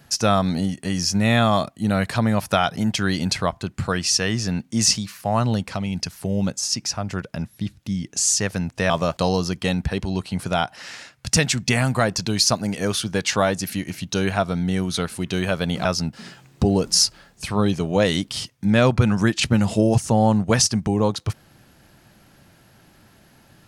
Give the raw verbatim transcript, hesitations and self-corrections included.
Um, he, he's now, you know, coming off that injury-interrupted pre-season. Is he finally coming into form at six hundred fifty-seven thousand dollars? Again, people looking for that potential downgrade to do something else with their trades. If you if you do have a Mills, or if we do have any thousand bullets through the week, Melbourne, Richmond, Hawthorn, Western Bulldogs.